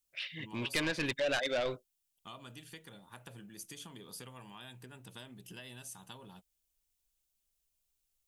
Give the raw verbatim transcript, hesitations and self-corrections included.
ما المشكله الناس اللي صح. فيها لعيبه قوي. اه، ما دي الفكره، حتى في البلاي ستيشن بيبقى سيرفر معين كده، انت فاهم، بتلاقي ناس هتولع.